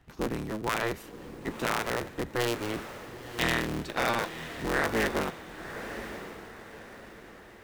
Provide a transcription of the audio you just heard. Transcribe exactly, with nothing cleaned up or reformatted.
including your wife, your daughter, your baby, and uh, wherever you're going to